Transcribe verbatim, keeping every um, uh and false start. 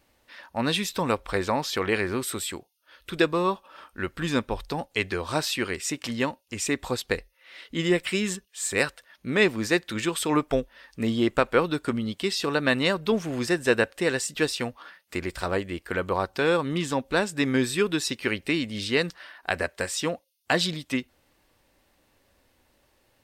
en ajustant leur présence sur les réseaux sociaux. Tout d'abord, le plus important est de rassurer ses clients et ses prospects. Il y a crise, certes, mais vous êtes toujours sur le pont. N'ayez pas peur de communiquer sur la manière dont vous vous êtes adapté à la situation. Télétravail des collaborateurs, mise en place des mesures de sécurité et d'hygiène, adaptation, agilité.